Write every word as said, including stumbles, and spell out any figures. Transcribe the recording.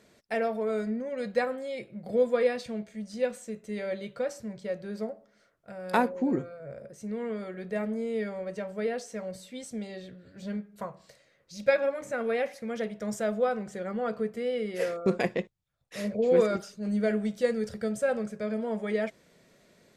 Alors, heu, nous, le dernier gros voyage, si on peut dire, c'était, heu, l'Écosse, donc il y a deux ans. Heu, Ah cool! sinon, le le dernier, on va dire, voyage, c'est en Suisse, mais j j'aime enfin, je dis pas vraiment que c'est un voyage parce que moi, j'habite en Savoie, donc c'est vraiment à côté et heu, Ouais, en je vois gros, ce que heu, tu on y va le week-end ou des trucs comme ça, donc c'est pas vraiment un voyage.